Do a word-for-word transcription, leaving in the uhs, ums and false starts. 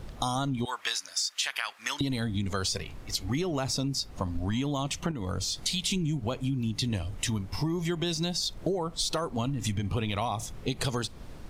on your business, check out Millionaire University. It's real lessons from real entrepreneurs teaching you what you need to know to improve your business or start one if you've been putting it off. It covers